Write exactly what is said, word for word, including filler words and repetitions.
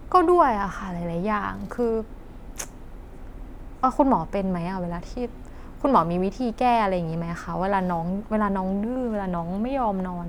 ก็ด้วยอะค่ะหลายๆอย่างคือเออคุณหมอเป็นไหมอะเวลาที่คุณหมอมีวิธีแก้อะไรอย่างงี้ไหมคะเวลาน้องเวลาน้องดื้อเวลาน้องไม่ยอมนอน